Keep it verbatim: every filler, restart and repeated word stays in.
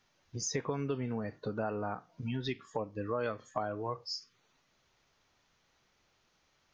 Il secondo minuetto dalla "Music for the Royal Fireworks".